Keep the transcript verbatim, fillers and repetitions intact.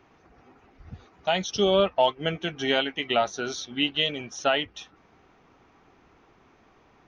Thanks to our augmented reality glasses, we gain insight